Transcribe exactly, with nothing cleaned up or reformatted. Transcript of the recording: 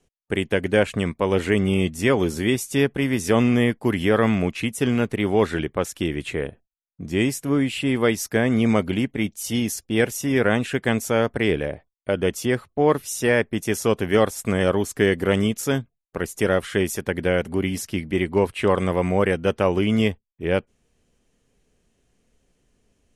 При тогдашнем положении дел известия, привезенные курьером, мучительно тревожили Паскевича. Действующие войска не могли прийти из Персии раньше конца апреля, а до тех пор вся пятисотверстная русская граница, простиравшаяся тогда от Гурийских берегов Черного моря до Толыни и от